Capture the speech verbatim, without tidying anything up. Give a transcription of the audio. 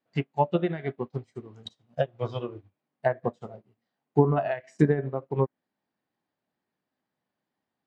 ঠিক কতদিন আগে প্রথম শুরু হয়েছিল? এক বছর আগে। এক বছর আগে। কোনো অ্যাক্সিডেন্ট বা কোনো